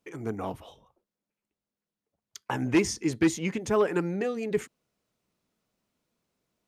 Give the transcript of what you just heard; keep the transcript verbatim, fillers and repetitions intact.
in the novel. And this is basically, you can tell it in a million different